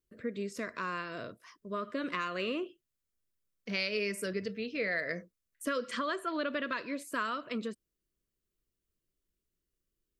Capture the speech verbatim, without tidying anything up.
producer of Welcome, Allie. Hey, so good to be here. So tell us a little bit about yourself and just